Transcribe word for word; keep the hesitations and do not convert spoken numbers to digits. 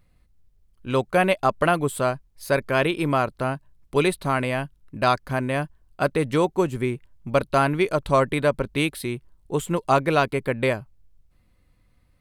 ਲੋਕਾਂ ਨੇ ਆਪਣਾ ਗੁੱਸਾ ਸਰਕਾਰੀ ਇਮਾਰਤਾਂ, ਪੁਲਿਸ ਥਾਣਿਆਂ, ਡਾਕਖਾਨਿਆਂ ਅਤੇ ਜੋ ਕੁਝ ਵੀ ਬਰਤਾਨਵੀ ਅਥਾਰਟੀ ਦਾ ਪ੍ਰਤੀਕ ਸੀ, ਉਸ ਨੂੰ ਅੱਗ ਲਾ ਕੇ ਕੱਢਿਆ।